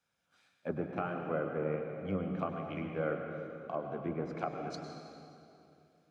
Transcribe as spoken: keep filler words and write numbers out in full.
at the time where the new incoming leader of the biggest capitalist